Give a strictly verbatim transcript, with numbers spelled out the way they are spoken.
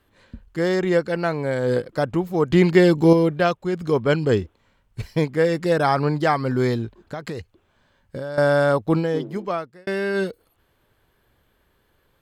ke rie kanang ka two fourteen ke go da kwet go ben bay ke ke ranun jam lwel kake kun juba ke